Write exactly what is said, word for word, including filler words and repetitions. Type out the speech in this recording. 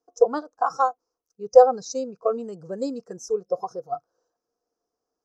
שאומרת ככה יותר אנשים מכל מיני גוונים ייכנסו לתוך החברה.